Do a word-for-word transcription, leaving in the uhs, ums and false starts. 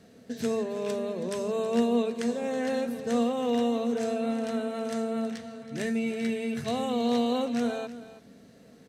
تو گرفتارم نمیخوام